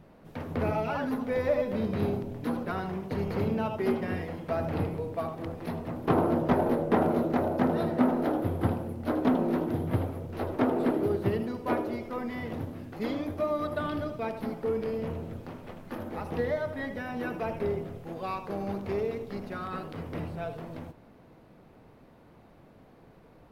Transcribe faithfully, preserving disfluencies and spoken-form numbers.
Pour raconter qui tient qui fait sa joue.